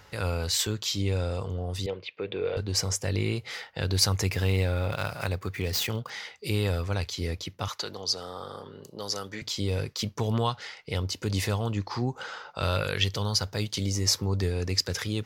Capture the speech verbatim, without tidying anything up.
heu, ceux qui, heu, ont envie un petit peu de de s'installer, heu, de s'intégrer, heu, à à la population et heu, voilà qui, heu, qui partent dans un dans un but qui, heu, qui pour moi est un petit peu différent du coup. Heu, j'ai tendance à pas utiliser ce mot de d'expatrié